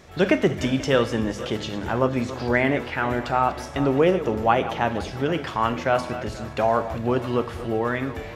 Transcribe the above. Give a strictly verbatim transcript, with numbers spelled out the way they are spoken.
Look at the details in this kitchen. I love these granite countertops and the way that the white cabinets really contrast with this dark wood look flooring.